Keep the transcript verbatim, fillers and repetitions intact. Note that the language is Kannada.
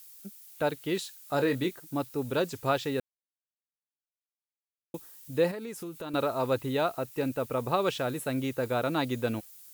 ಟರ್ಕಿಷ್, ಅರೇಬಿಕ್ ಮತ್ತು ಬ್ರಜ್ ಭಾಷೆಯ ದೆಹಲಿ ಸುಲ್ತಾನರ ಅವಧಿಯ ಅತ್ಯಂತ ಪ್ರಭಾವಶಾಲಿ ಸಂಗೀತಗಾರನಾಗಿದ್ದನು.